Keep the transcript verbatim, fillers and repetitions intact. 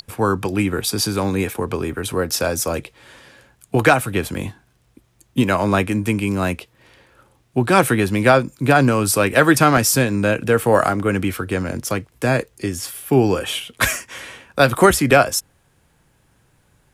if we're believers. This is only if we're believers, where it says like, well, God forgives me, you know, and like, and thinking like, well, God forgives me. God, God knows like every time I sin that therefore I'm going to be forgiven. It's like, that is foolish. Of course he does.